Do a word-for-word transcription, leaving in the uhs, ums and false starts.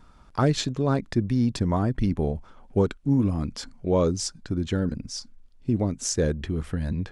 I should like to be to my people what Uhland was to the Germans, he once said to a friend.